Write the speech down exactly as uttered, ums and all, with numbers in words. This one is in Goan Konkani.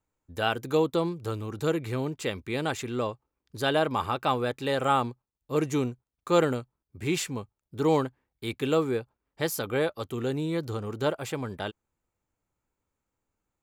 सिद्धार्थ गौतम धनुर्धर घेवन चॅम्पियन आशिल्लो, जाल्यार महाकाव्यांतले राम, अर्जुन, कर्ण, भीष्म, द्रोण, एकलव्य हे सगळे अतुलनीय धनुर्धर अशें म्हण्टाले.